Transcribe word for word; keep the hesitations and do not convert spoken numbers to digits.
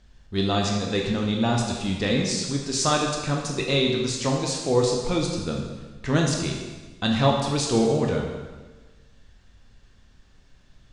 Realizing that they can only last a few days, we've decided to come to the aid of the strongest force opposed to them, Kerensky, and help to restore order.